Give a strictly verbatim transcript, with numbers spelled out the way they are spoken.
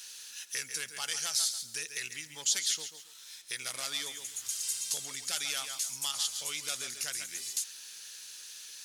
entre parejas del mismo sexo en la radio comunitaria más oída del Caribe.